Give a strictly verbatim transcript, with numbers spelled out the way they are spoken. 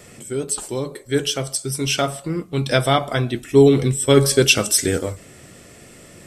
Würzburg Wirtschaftswissenschaften und erwarb ein Diplom in Volkswirtschaftslehre.